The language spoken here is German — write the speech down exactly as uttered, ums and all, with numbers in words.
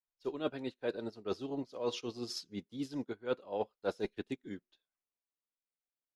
Zur Unabhängigkeit eines Untersuchungsausschusses wie diesem gehört auch, dass er Kritik übt.